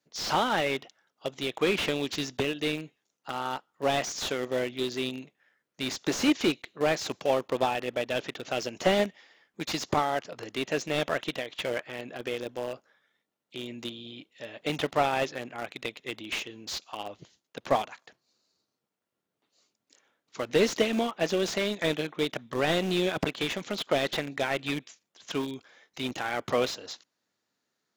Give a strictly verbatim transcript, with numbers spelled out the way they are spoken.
side of the equation, which is building a REST server using the specific REST support provided by Delphi two thousand ten, which is part of the DataSnap architecture and available in the uh, Enterprise and Architect editions of the product. For this demo, as I was saying, I'm going to create a brand new application from scratch and guide you through the entire process.